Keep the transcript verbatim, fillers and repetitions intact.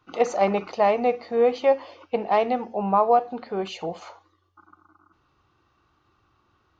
ist eine kleine Kirche in einem ummauerten Kirchhof.